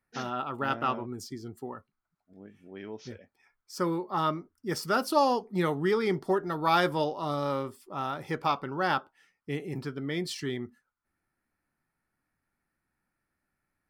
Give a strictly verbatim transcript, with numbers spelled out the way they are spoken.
uh, a rap uh, album in season four. We, we will see. Yeah. So, um, yeah, so that's all, you know, really important arrival of uh, hip hop and rap in, into the mainstream.